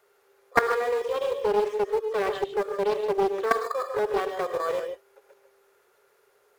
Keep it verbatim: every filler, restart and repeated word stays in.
Quando l'allergia interessa tutta la circonferenza del tronco, la pianta muore.